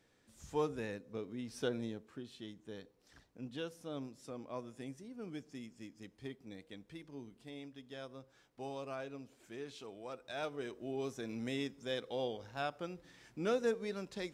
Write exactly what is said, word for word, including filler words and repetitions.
for that, but we certainly appreciate that. And just some, some other things, even with the, the, the picnic and people who came together, bought items, fish or whatever it was, and made that all happen. Know that we don't take